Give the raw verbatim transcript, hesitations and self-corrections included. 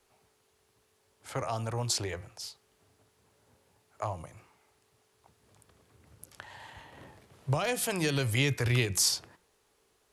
verander ons lewens. Amen. Baie van julle weet reeds